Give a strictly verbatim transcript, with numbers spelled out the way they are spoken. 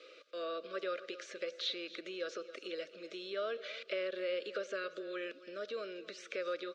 a Magyar Pék Szövetség díjazott életmű díjjal. Erre igazából nagyon büszke vagyok.